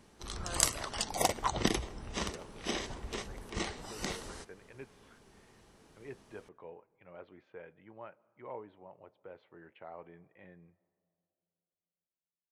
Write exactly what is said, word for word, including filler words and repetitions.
And it's, I mean, it's difficult, you know, as we said, you want, you always want what's best for your child, and, and